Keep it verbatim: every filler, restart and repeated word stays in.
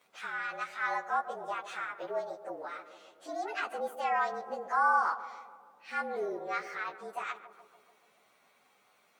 ทานนะคะแล้วก็เป็นยาทาไปด้วยในตัวทีนี้มันอาจจะมีสเตียรอยด์นิดนึงก็ห้ามลืมนะคะที่จะ